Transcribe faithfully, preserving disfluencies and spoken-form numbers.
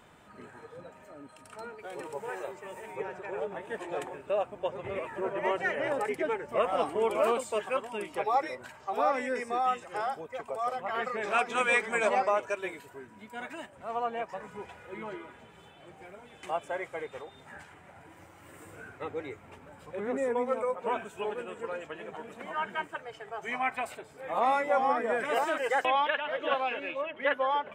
हमारी डिमांड है एक मिनट हम बात कर लेंगे। बात सारे खड़े करो। हाँ बोलिए। We want justice. हाँ ये बोलिए।